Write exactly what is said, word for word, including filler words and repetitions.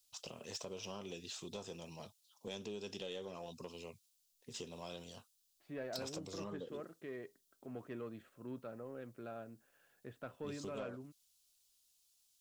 ostras, esta persona le disfruta haciendo el mal. Obviamente yo te tiraría con algún profesor, diciendo, madre mía. Sí, hay algún profesor le... que como que lo disfruta, ¿no? En plan, está jodiendo disfruta. Al alumno.